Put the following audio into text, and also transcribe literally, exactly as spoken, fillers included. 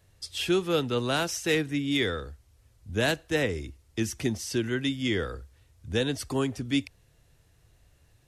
Tshuva on the last day of the year, that day is considered a year. Then it's going to be